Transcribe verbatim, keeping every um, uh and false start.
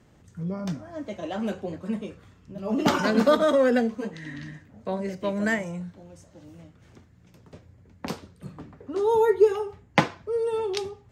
Wala na. Ah, teka lang, nagpong ko na eh. Nagpong na. Walang pong-is-pong na eh. Pong-is-pong na eh. Lord, yeah.